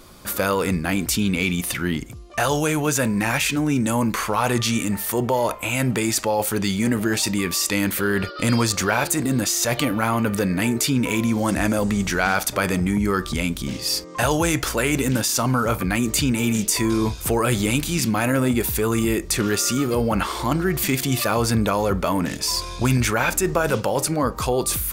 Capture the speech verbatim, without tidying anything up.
fell in nineteen eighty-three. Elway was a nationally known prodigy in football and baseball for the University of Stanford and was drafted in the second round of the nineteen eighty-one M L B draft by the New York Yankees. Elway played in the summer of nineteen eighty-two for a Yankees minor league affiliate to receive a one hundred fifty thousand dollar bonus. When drafted by the Baltimore Colts